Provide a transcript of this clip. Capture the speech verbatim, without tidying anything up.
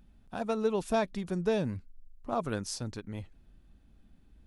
I have a little fact even then. Providence sent it me.